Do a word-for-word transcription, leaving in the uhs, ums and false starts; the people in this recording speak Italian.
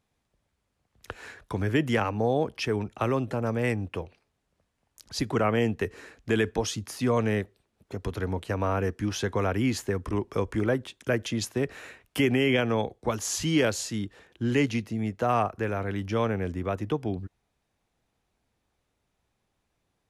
Come vediamo c'è un allontanamento sicuramente delle posizioni che potremmo chiamare più secolariste o più, o più laiciste, che negano qualsiasi legittimità della religione nel dibattito pubblico.